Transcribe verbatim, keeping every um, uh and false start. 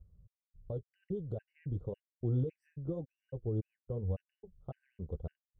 ঐতিহাসিক গানৰ বিষয়ে উল্লেখযোগ্য পৰিৱৰ্তন হোৱাটো সাধাৰণ কথা।